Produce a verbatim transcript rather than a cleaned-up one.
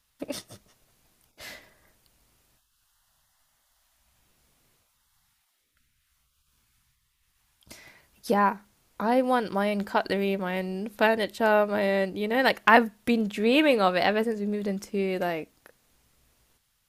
Yeah, I want my own cutlery, my own furniture, my own, you know, like I've been dreaming of it ever since we moved into like